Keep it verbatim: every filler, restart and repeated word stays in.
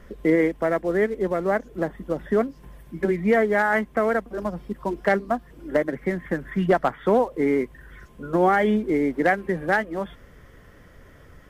eh, para poder evaluar la situación. Y hoy día ya a esta hora podemos decir con calma, la emergencia en sí ya pasó, eh, no hay eh, grandes daños.